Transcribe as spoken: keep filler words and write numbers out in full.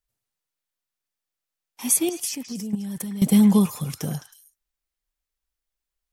Həsən kişi bu dünyada nədən qorxurdu?